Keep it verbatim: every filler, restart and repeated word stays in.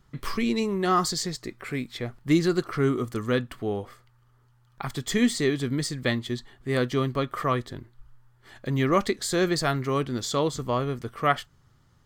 Preening narcissistic creature, these are the crew of the Red Dwarf. After two series of misadventures, they are joined by Kryten, a neurotic service android and the sole survivor of the crashed